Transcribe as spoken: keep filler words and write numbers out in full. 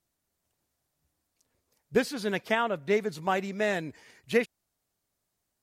This is an account of David's mighty men.